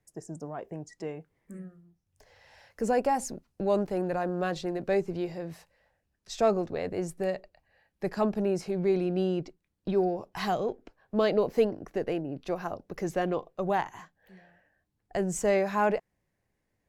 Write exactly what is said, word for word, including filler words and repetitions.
this is the right thing to do. Because mm. I guess one thing that I'm imagining that both of you have struggled with is that the companies who really need your help might not think that they need your help because they're not aware. Yeah. And so how do